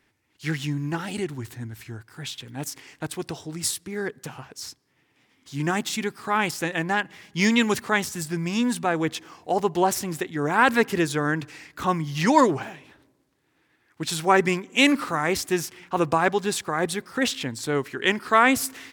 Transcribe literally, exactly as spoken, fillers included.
You're united with him if you're a Christian. That's, that's what the Holy Spirit does. He unites you to Christ, and that union with Christ is the means by which all the blessings that your advocate has earned come your way, which is why being in Christ is how the Bible describes a Christian. So if you're in Christ,